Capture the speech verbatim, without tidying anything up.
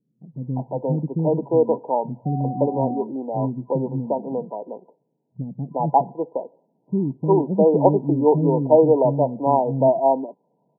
by going to decoderclear dot com and filling out your email where you'll be sent an invite link. Now back to the text. Cool, so obviously you're, you're a coder like us now, but um,